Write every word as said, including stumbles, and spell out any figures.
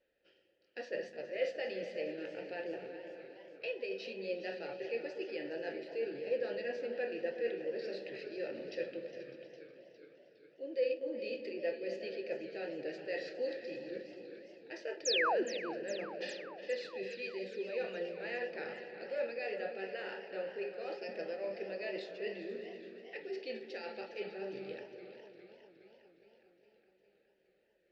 A sesta festa l'inseian a parlà. E invece niente da fare, perché questi qui andano all'osteria e le donne erano sempre lì da per loro e si stufivano a un certo punto. Un, de, un ditri da questi che capitano da ster scurtil, a sta trovano e dicono, ma c'è stufito, insomma, io non mai al capo. Allora magari da parlare da un quei cosa, cadrò che magari succede, e questo il ciapa e va via.